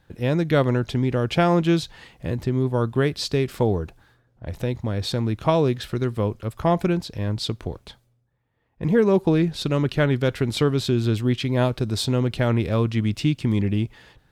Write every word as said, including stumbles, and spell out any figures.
and the governor to meet our challenges and to move our great state forward. I thank my Assembly colleagues for their vote of confidence and support. And here locally, Sonoma County Veteran Services is reaching out to the Sonoma County L G B T community